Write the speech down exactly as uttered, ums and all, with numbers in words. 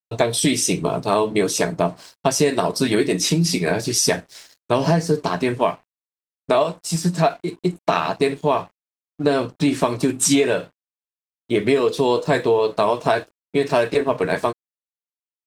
刚睡醒嘛，然后没有想到，他现在脑子有一点清醒了，去想，然后他是打电话，然后其实他一一打电话，那对方就接了，也没有说太多，然后他因为他的电话本来放